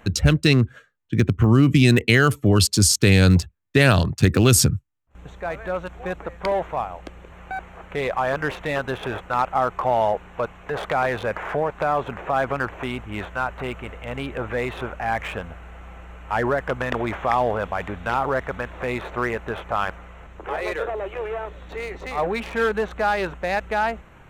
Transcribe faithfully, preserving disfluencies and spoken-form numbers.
attempting to get the Peruvian Air Force to stand down. Take a listen. This guy doesn't fit the profile. Okay, I understand this is not our call, but this guy is at four thousand five hundred feet. He is not taking any evasive action. I recommend we follow him. I do not recommend phase three at this time. Are we sure this guy is a bad guy?